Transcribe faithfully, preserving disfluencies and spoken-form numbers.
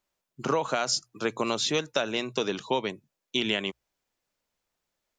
Rojas reconoció el talento del joven y le animó.